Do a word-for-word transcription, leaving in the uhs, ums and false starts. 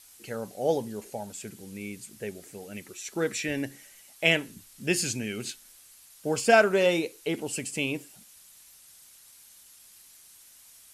care of all of your pharmaceutical needs. They will fill any prescription. And this is news. For Saturday, April sixteenth,